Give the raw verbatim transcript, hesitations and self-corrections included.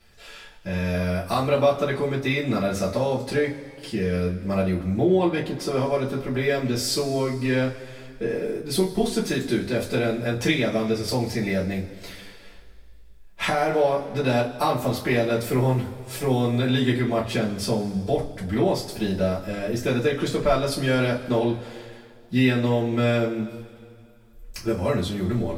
Eh, Amrabat hade kommit in, han hade satt avtryck, eh, man hade gjort mål, vilket så har varit ett problem. Det såg, eh, det såg positivt ut efter en, en trevande säsongsinledning. Här var det där anfallsspelet från, från ligacupmatchen som bortblåst, Frida. Eh, istället är det Crystal Palace som gör ett noll genom... Eh, vem var det nu som gjorde mål?